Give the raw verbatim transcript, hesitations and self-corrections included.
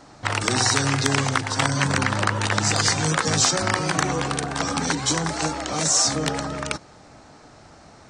زنده تنها زخم قشنگا همه جمع اسفا